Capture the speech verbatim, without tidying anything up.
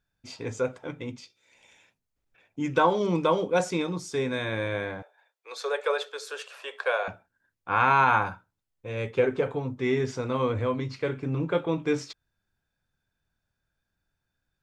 Exatamente. E dá um dá um assim, eu não sei, né, não sou daquelas pessoas que fica: "Ah, eh, quero que aconteça", não, eu realmente quero que nunca aconteça